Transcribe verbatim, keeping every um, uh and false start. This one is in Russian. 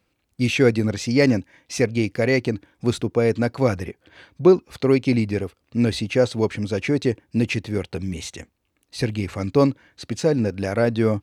Еще один россиянин, Сергей Корякин, выступает на квадре. Был в тройке лидеров, но сейчас в общем зачете на четвертом месте. Сергей Фонтон, специально для радио